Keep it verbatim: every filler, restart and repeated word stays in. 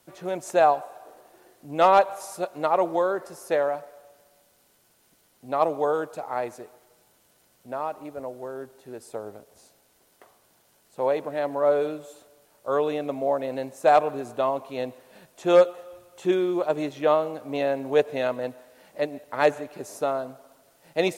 to himself, not, not a word to Sarah, not a word to Isaac, not even a word to his servants. So Abraham rose early in the morning and saddled his donkey and took two of his young men with him and, and Isaac his son. And he